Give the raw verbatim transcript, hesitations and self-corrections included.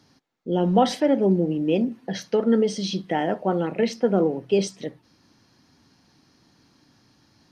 L'atmosfera del moviment es torna més agitada quan la resta de l'orquestra